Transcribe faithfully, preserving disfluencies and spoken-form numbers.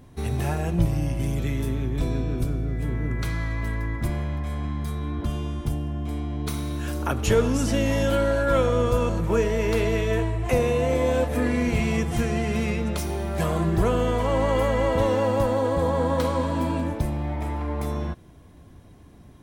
and I need you. I've chosen a road where everything's gone wrong.